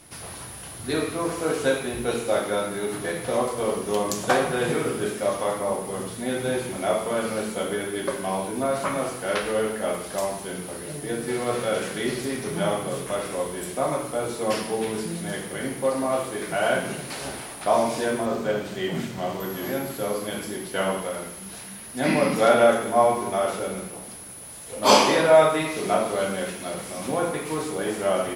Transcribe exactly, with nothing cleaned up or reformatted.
divtūkstoš septiņpadsmitā gada divdesmit piekta oktobra domas sēdē juridiskā pakalpojuma sniedzējs man apvainoja sabiedrības maldināšanā, skaidrojot, kādas Kalnciempagas piedzīvotājas rīcību ļautos pašvaldības amatpersonu publiski sniegto informāciju ēku Kalnciemās zemes īpašumā Luģi viens celtniecības jautājumu. Ņemot vērā, ka maldināšana nav pierādīta un atvainošanās nav notikusi, lai izrādītu